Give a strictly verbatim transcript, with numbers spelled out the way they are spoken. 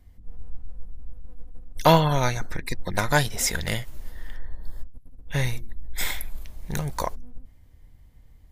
ああ、やっぱり結構長いですよね。はい。なんか、